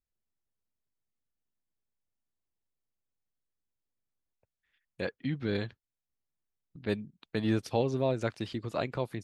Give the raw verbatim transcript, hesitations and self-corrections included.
Ja, übel. Wenn, wenn die so zu Hause war, ich sagte, ich gehe kurz einkaufen, ich